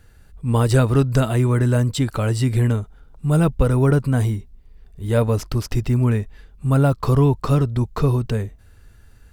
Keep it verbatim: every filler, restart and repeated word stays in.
माझ्या वृद्ध आईवडिलांची काळजी घेणं मला परवडत नाही या वस्तुस्थितीमुळे मला खरोखर दुःख होतंय.